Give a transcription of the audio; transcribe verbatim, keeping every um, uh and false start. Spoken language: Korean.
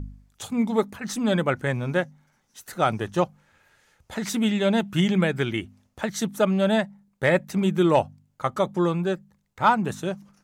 천구백팔십 년에 발표했는데 히트가 안 됐죠. 팔십일 년에 빌 메들리, 팔십삼 년에 배트 미들러 각각 불렀는데 다 안 됐어요.